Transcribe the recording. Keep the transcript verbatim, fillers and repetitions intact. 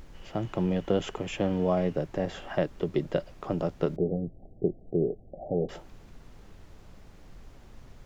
Some commuters questioned why the test had to be conducted during peak period hours.